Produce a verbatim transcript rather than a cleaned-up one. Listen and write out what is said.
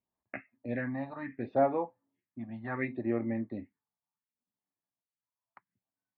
Era negro y pesado y brillaba interiormente.